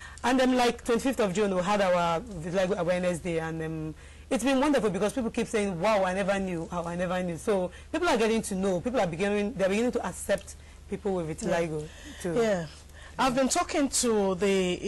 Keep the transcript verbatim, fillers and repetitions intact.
And then, um, like twenty-fifth of June, we had our Vitiligo Awareness Day, and um, it's been wonderful because people keep saying, "Wow, I never knew. How I never knew." So people are getting to know. People are beginning. They're beginning to accept people with vitiligo yeah. too. Yeah, I've been talking to the